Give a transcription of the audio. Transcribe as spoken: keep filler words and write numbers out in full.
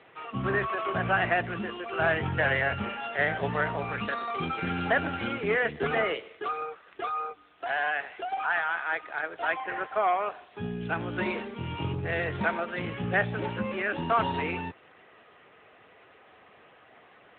with this little as I had with this little Irish Terrier uh, over over seventy years. seventy years today. Uh, I, I I would like to recall some of the uh, some of the lessons that he has taught me.